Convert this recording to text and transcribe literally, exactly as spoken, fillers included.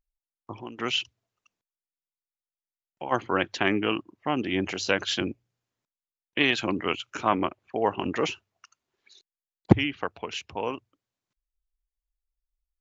one hundred. Fourth rectangle from the intersection eight hundred, comma four hundred. P for push pull.